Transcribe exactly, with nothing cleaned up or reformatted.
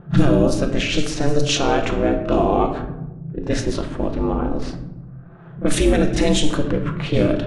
knows that they should send the child to Red Dog, a distance of forty miles, where female attention could be procured.